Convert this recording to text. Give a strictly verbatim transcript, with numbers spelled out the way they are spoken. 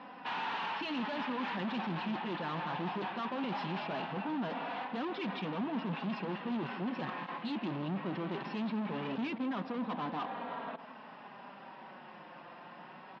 县里要求传至禁区，队长法杜斯高高跃起，甩头攻门，杨志只能目送皮球飞入死角，一比零，贵州队先声夺人。体育频道综合报道。